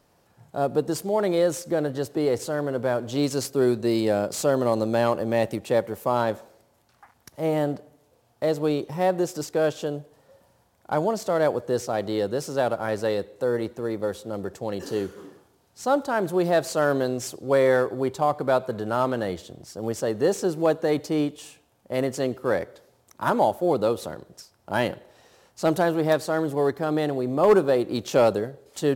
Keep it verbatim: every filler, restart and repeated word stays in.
Uh, but this morning is going to just be a sermon about Jesus through the uh, Sermon on the Mount in Matthew chapter five. And as we have this discussion, I want to start out with this idea. This is out of Isaiah thirty-three, verse number twenty-two. Sometimes we have sermons where we talk about the denominations, and we say, this is what they teach, and it's incorrect. I'm all for those sermons. I am. Sometimes we have sermons where we come in and we motivate each other to